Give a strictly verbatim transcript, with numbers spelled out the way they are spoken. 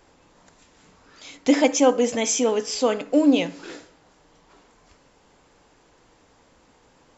Ты хотел бы изнасиловать Сонь Уни?